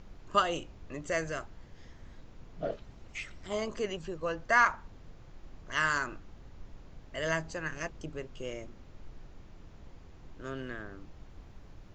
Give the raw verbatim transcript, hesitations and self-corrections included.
Poi, nel senso, hai anche difficoltà a relazionarti perché non